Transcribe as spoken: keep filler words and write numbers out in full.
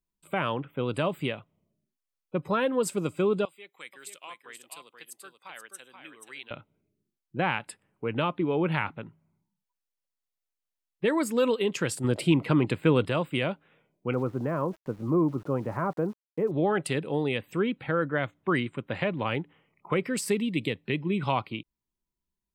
found Philadelphia. The plan was for the Philadelphia Quakers to operate until the Pittsburgh Pirates had a new arena. That would not be what would happen. There was little interest in the team coming to Philadelphia. When it was announced that the move was going to happen, it warranted only a three-paragraph brief with the headline, Quaker City to get big league hockey.